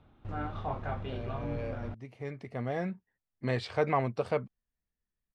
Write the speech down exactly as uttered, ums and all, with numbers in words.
มาขอกลับไปอีกรอบนึงนะ آه، اديك هنت كمان. ماشي، خد مع منتخب